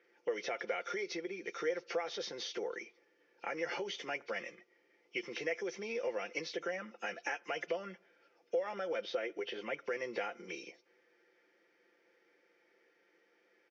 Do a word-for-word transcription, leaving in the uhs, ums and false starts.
where we talk about creativity, the creative process, and story. I'm your host, Mike Brennan. You can connect with me over on Instagram. I'm at MikeBone, or on my website, which is mike brennan dot me.